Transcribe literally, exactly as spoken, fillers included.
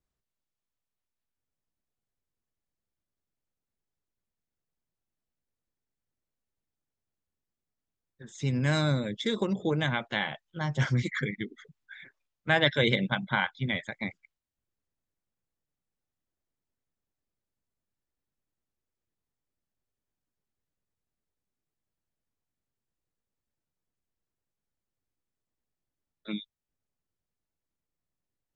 ซินเนอร์ชื่อคุ้นๆนะครับแต่น่าจะไม่เคยดูน่าจะเคยเห็นผ่านๆที่ไหนสักแห่งอืม